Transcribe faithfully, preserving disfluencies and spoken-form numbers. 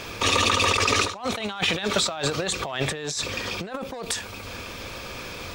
One thing I should emphasize at this point is never put